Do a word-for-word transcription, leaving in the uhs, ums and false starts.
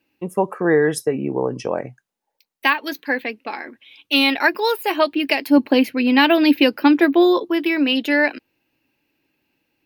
meaningful careers that you will enjoy. That was perfect, Barb. And our goal is to help you get to a place where you not only feel comfortable with your major,